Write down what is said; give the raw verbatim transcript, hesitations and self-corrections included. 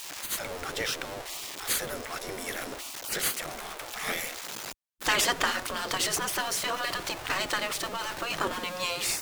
celou naděždou a synem Vladimírem přistěhovala do Prahy. Takže tak, no, takže jsme se odstěhovali do té Prahy, tady už to bylo takový anonymnější.